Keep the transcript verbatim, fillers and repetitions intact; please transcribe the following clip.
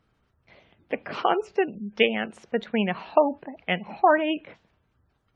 The constant dance between hope and heartache